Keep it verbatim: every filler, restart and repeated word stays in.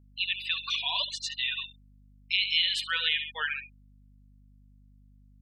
even feel called to do, it is really important.